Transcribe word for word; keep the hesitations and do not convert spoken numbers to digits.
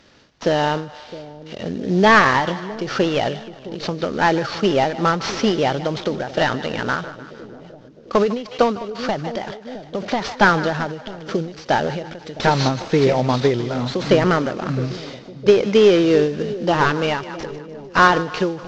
när det sker, liksom de, eller sker, man ser de stora förändringarna. covid nitton skedde. De flesta andra hade funnits där och helt plötsligt kan man se om man vill. Så ser man det, va? Mm. Det, det är ju det här med att armkrok